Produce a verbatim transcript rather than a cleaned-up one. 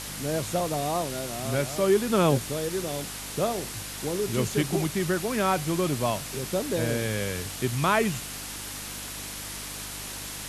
Não é só, não, né? Não, não é só ele, não. Não é só ele, não. Então, uma notícia... Eu fico muito envergonhado, viu, Lorival? Eu também. É, mais